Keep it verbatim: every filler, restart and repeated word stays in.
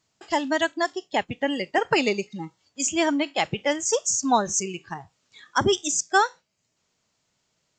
ख्याल में रखना कि कैपिटल लेटर पहले लिखना है, इसलिए हमने कैपिटल सी स्मॉल सी लिखा है। अभी इसका